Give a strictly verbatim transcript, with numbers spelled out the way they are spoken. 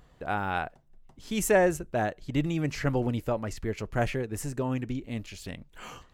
Uh, he says that he didn't even tremble when he felt my spiritual pressure. This is going to be interesting.